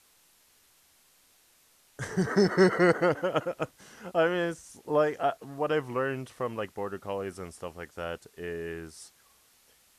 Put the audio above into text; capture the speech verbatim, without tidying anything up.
I mean, it's like uh, what I've learned from like border collies and stuff like that is